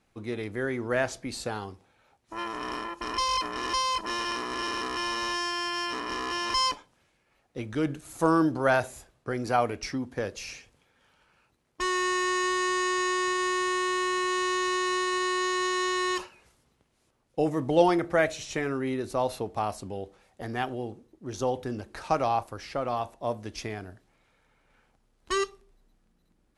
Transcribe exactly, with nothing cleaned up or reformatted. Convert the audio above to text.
We'll get a very raspy sound. A good firm breath brings out a true pitch. Overblowing a practice channel reed is also possible, and that will result in the cutoff or shut off of the chanter.